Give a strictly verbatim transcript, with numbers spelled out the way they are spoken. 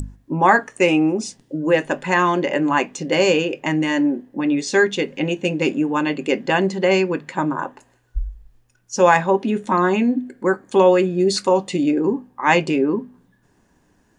mark things with a pound and like today, and then when you search it, anything that you wanted to get done today would come up. So I hope you find Workflowy useful to you. I do.